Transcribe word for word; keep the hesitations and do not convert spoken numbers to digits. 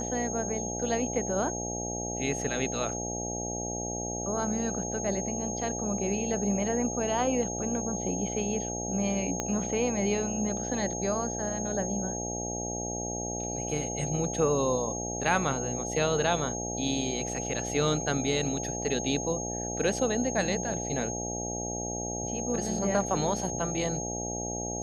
Casa de Papel, ¿tú la viste toda? Sí, se la vi toda. Oh, a mí me costó caleta enganchar, como que vi la primera temporada y después no conseguí seguir. Me, no sé, me dio, me puso nerviosa, no la vi más. Es que es mucho drama, demasiado drama. Y exageración también, mucho estereotipo. Pero eso vende caleta al final. Sí, Por pues eso son vende tan harto. famosas también.